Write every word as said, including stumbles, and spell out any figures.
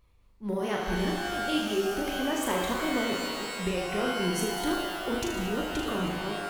মই আপোনাক এই গে'মটো খেলা চাই থকা নাই। বেকগ্ৰাউণ্ড মিউজিকটো অতি বিৰক্তিকৰ নহয়!